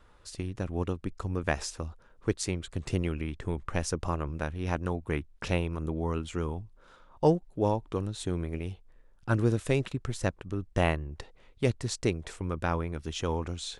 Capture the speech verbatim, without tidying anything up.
See, that would have become a vestal, which seems continually to impress upon him that he had no great claim on the world's rule. Oak walked unassumingly, and with a faintly perceptible bend, yet distinct from a bowing of the shoulders.